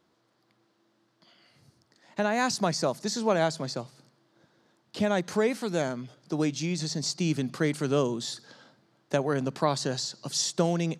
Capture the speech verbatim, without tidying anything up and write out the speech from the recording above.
And I asked myself, this is what I asked myself. Can I pray for them the way Jesus and Stephen prayed for those that were in the process of stoning